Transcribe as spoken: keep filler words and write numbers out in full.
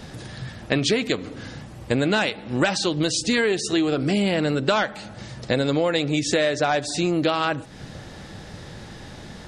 And Jacob, in the night, wrestled mysteriously with a man in the dark. And in the morning he says, I've seen God.